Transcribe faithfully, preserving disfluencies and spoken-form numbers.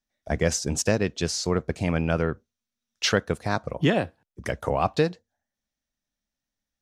I guess instead it just sort of became another trick of capital. Yeah. It got co-opted.